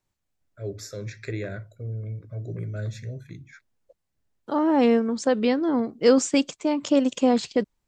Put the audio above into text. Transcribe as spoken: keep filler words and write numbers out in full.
a opção de criar com alguma imagem ou vídeo. Ah, eu não sabia, não. Eu sei que tem aquele que acho que é